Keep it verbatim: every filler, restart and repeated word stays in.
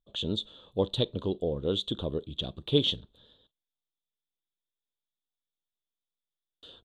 instructions or technical orders to cover each application.